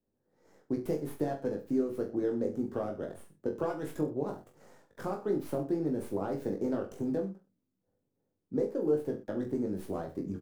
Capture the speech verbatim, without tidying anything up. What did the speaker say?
We take a step and it feels like we are making progress. But progress to what? Conquering something in this life and in our kingdom? Make a list of everything in this life that you